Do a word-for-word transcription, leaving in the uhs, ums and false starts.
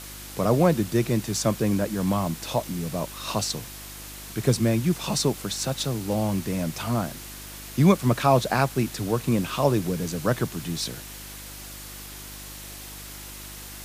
But I wanted to dig into something that your mom taught you about hustle. Because, man, you've hustled for such a long damn time. You went from a college athlete to working in Hollywood as a record producer.